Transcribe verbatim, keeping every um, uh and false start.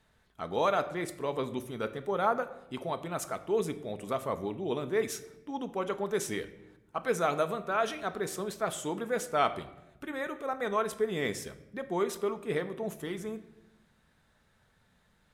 Agora, há três provas do fim da temporada e com apenas quatorze pontos a favor do holandês, tudo pode acontecer. Apesar da vantagem, a pressão está sobre Verstappen. Primeiro pela menor experiência, depois pelo que Hamilton fez em